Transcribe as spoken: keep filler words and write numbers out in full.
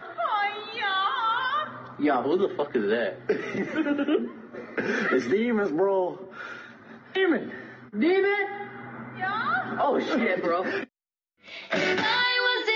Yo, who the fuck is that? It's Demons, bro. Demon. Demon? Yeah? Oh, shit, bro.